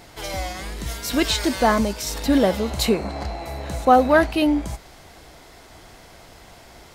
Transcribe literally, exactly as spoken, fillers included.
Switch the BAMX to level two. While working